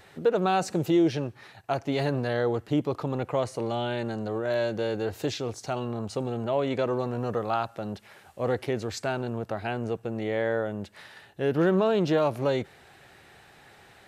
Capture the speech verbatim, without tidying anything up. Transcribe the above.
A bit of mass confusion at the end there with people coming across the line and the, uh, the, the officials telling them, some of them, no, you got to run another lap, and other kids were standing with their hands up in the air, and it reminds you of like